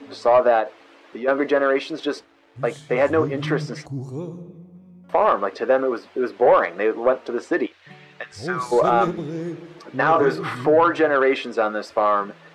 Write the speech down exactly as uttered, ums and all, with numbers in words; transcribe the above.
saw that the younger generations just, like, they had no interest in farm. Like, to them, it was it was boring. They went to the city. And so um, now there's four generations on this farm,